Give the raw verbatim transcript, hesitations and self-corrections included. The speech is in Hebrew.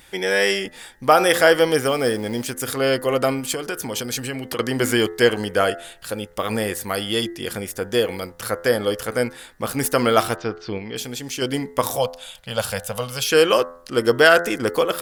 ענייני בני חי ומזון, עניינים שצריך לכל אדם שואל את עצמו, יש אנשים שמוטרדים בזה יותר מדי, איך אני אתפרנס, מה יהיה איתי, איך אני אסתדר, מה אתחתן, לא אתחתן, מכניס אותם ללחץ עצום. יש אנשים שיודעים פחות להילחץ, אבל זה שאלות לגבי העתיד, לכל אחד.